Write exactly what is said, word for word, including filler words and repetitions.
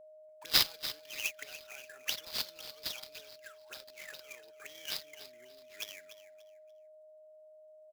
Deshalb würde ich gern ein entschlosseneres Handeln seitens der Europäischen Union sehen.